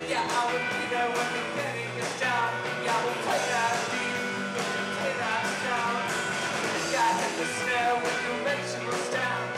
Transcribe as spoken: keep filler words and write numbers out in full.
Yeah, I would be there when the getting is down. Yeah, we'll play that beat, we'll play that sound. Yeah, I hit the snare when you mention us down.